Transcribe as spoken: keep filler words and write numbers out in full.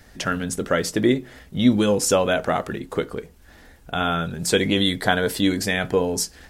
determines the price to be, you will sell that property quickly. Um, and so to give you kind of a few examples,